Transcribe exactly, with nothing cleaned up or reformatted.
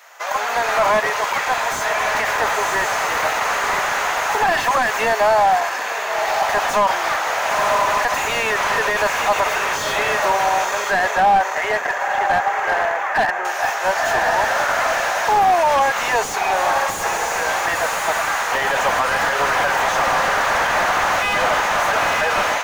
كنا المغاربه كنا المسلمين كيحتفلوا بهذه الليله، الاجواء ديالها كتزور كتحيي ليله القدر في المسجد، ومن بعدها التحيه كتمشي لعند الاهل والاحباب تشوفهم، وهذه هي سن ليله القدر. ليله القدر خير من الف شهر.